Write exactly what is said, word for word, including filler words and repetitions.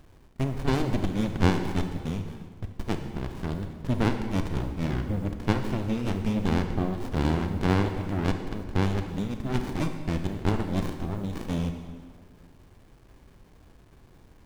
and claimed to believe both him to be he wrote later here who would personally and be the first to learn all of the rest and claimed to be to expect